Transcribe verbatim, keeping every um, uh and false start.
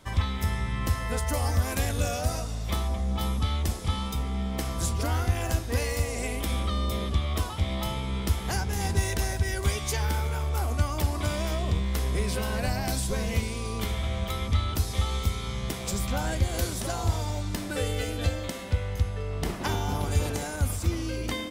The stronger than love, the stronger than pain. Ah, baby, baby, reach out, no, no, no, no. He's right as rain, just like a storm, baby.